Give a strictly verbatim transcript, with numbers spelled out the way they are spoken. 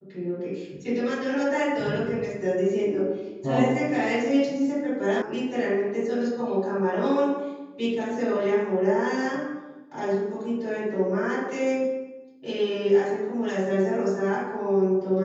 Okey, okey. Estoy tomando nota de todo lo que me estás diciendo. ¿Sabes que acá el ceviche sí se prepara literalmente solo es como camarón, pican cebolla morada, hace un poquito de tomate, eh, hacen como la salsa rosada con tomate